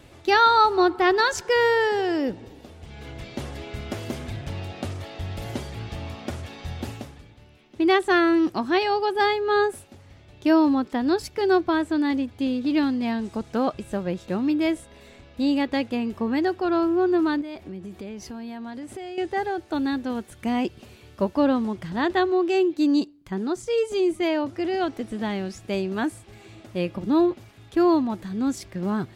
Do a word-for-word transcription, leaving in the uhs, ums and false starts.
今日も楽しく。皆さんおはようございます。今日も楽しくのパーソナリティひろんねあんこと磯部ひろみです。新潟県米どころ魚沼でメディテーションやマルセイユタロットなどを使い、心も体も元気に楽しい人生を送るお手伝いをしています。えー、この今日も楽しくは